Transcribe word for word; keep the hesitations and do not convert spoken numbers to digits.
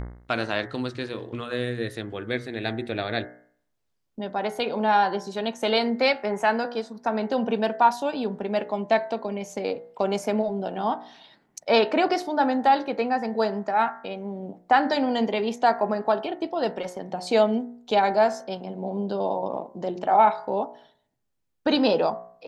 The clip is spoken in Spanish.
para saber cómo es que se- uno debe desenvolverse en el ámbito laboral. Me parece una decisión excelente, pensando que es justamente un primer paso y un primer contacto con ese, con ese mundo, ¿no? Eh, creo que es fundamental que tengas en cuenta, en, tanto en una entrevista como en cualquier tipo de presentación que hagas en el mundo del trabajo, primero,